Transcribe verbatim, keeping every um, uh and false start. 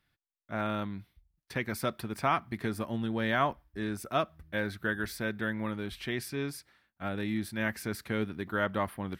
um, take us up to the top, because the only way out is up, as Gregor said during one of those chases. Uh, they used an access code that they grabbed off one of the